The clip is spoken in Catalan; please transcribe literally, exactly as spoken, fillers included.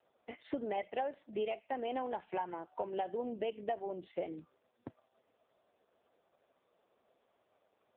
sotmetre'ls directament a una flama, com la d'un bec de Bunsen.